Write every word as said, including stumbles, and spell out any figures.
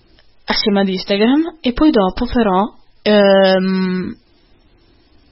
assieme ad Instagram, e poi dopo però ehm,